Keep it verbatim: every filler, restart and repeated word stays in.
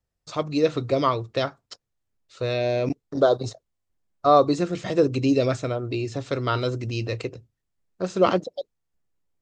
اصحاب جديده في الجامعه وبتاع. فممكن بقى بيس... اه بيسافر في حتت جديده، مثلا بيسافر مع ناس جديده كده. بس الواحد